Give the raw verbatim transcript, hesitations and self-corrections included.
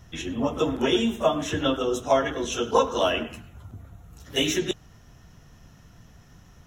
what the wave function of those particles should look like, they should be